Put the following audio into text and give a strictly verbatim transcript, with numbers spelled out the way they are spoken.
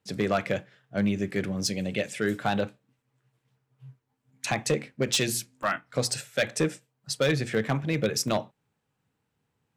to be like a only the good ones are going to get through kind of tactic, which is right. cost effective, I suppose, if you're a company, but it's not